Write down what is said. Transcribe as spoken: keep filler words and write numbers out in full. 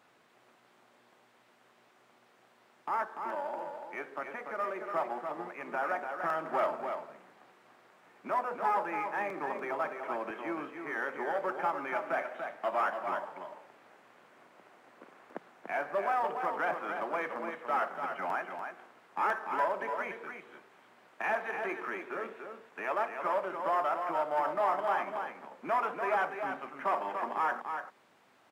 Arc flow is particularly troublesome in direct current welding. Notice how the angle of the electrode is used here to overcome the effects of arc flow. As the weld progresses away from the start of the joint, arc flow decreases. As it decreases, the electrode is brought up to a more normal angle. Notice the absence of trouble from arc